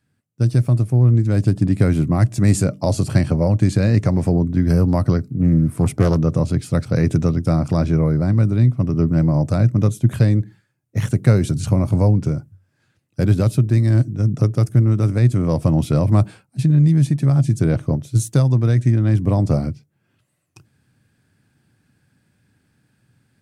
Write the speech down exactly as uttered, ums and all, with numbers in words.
Dat je van tevoren niet weet dat je die keuzes maakt. Tenminste, als het geen gewoonte is. Hè. Ik kan bijvoorbeeld natuurlijk heel makkelijk nu voorspellen dat als ik straks ga eten, dat ik daar een glaasje rode wijn bij drink. Want dat doe ik helemaal altijd. Maar dat is natuurlijk geen echte keuze. Het is gewoon een gewoonte. Hè, dus dat soort dingen, dat, dat, dat, kunnen we, dat weten we wel van onszelf. Maar als je in een nieuwe situatie terechtkomt. Dus stel, er breekt hier ineens brand uit.